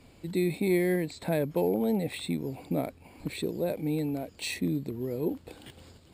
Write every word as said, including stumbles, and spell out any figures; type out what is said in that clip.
To do here is tie a bowline if she will not, if she'll let me and not chew the rope.